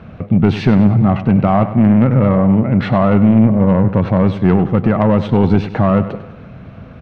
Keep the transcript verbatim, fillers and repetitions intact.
ein bisschen nach den Daten äh, entscheiden. Äh, das heißt, wie hoch wird die Arbeitslosigkeit